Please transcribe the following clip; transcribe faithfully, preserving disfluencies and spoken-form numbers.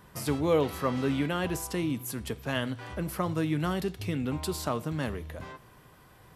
the world from the United States to Japan and from the United Kingdom to South America.